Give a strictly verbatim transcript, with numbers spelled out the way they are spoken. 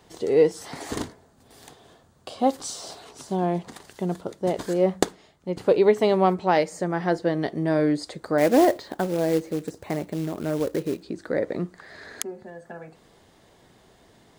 Stairs kit, so I'm going to put that there. I need to put everything in one place so my husband knows to grab it, otherwise he'll just panic and not know what the heck he's grabbing. Everything is going to be